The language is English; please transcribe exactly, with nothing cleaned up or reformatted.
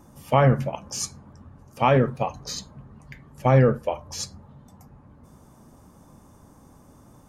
Firefox, Firefox, Firefox.